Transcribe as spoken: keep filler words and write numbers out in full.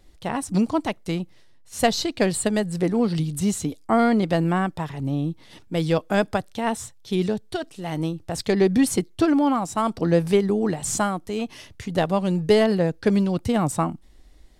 vous me contactez. Sachez que le Sommet du vélo, je l'ai dit, c'est un événement par année, mais il y a un podcast qui est là toute l'année parce que le but, c'est tout le monde ensemble pour le vélo, la santé, puis d'avoir une belle communauté ensemble.